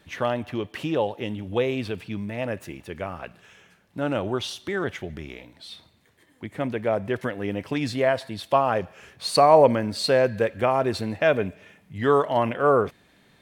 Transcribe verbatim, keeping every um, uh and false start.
trying to appeal in ways of humanity to God. No, no, we're spiritual beings. We come to God differently. In Ecclesiastes five, Solomon said that God is in heaven, you're on earth.